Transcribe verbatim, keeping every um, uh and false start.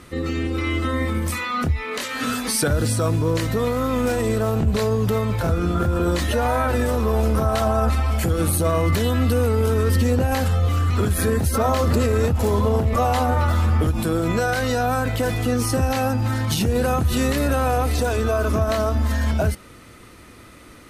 Sersem buldum, veyran buldum, tanrı yar yolunga. Köz aldımdı özgiler, üzük saldı kolunga. Ötüne yar ketkin sen, yirak yirak çaylarga.